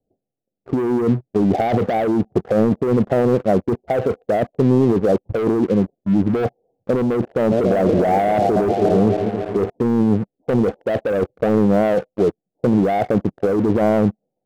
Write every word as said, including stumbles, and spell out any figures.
period, where you have a bye week preparing for an opponent, like this type of stuff to me was like totally inexcusable. And it makes sense of like why after this game, we're seeing some of the stuff that I was pointing out with some of the offensive play design